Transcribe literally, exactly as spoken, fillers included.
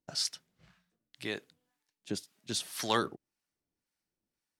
Get just just flirt.